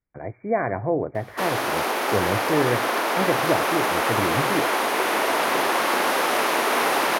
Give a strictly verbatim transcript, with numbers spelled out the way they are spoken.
马来西亚，然后我在泰国，我们是挨着比较近，我是邻居。